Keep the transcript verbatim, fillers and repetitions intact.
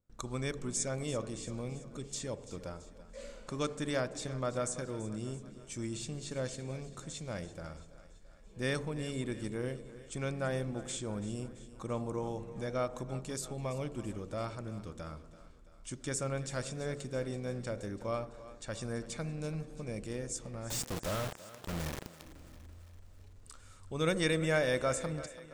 그분의 불쌍히 여기심은 끝이 없도다. 그것들이 아침마다 새로우니 주의 신실하심은 크시나이다. 내 혼이 이르기를 주는 나의 몫이오니 그러므로 내가 그분께 소망을 두리로다 하는도다. 주께서는 자신을 기다리는 자들과 자신을 찾는 혼에게 선하시도다. 아멘. 오늘은 예레미야 애가 삼 장